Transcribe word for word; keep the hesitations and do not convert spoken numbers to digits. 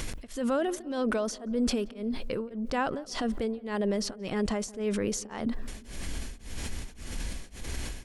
If the vote of the mill girls had been taken, it would doubtless have been unanimous on the anti-slavery side.